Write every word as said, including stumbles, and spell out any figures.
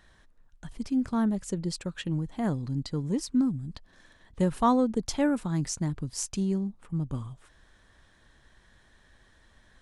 A fitting climax of destruction withheld until this moment, there followed the terrifying snap of steel from above.